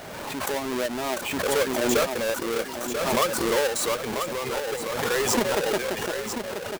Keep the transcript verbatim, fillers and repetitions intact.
two forty that night. That's what I'm chucking at. I'm on to it all, so I can run that thing crazy.